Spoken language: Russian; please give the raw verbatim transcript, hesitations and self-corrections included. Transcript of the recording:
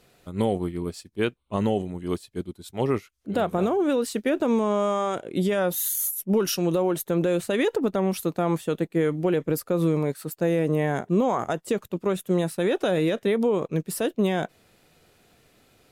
новый велосипед. По новому велосипеду ты сможешь? Да, по новым велосипедам я с большим удовольствием даю советы, потому что там все-таки более предсказуемое их состояние. Но от тех, кто просит у меня совета, я требую написать мне